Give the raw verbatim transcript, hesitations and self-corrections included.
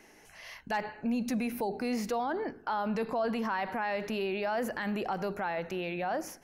that need to be focused on. Um, they're called the high priority areas and the other priority areas.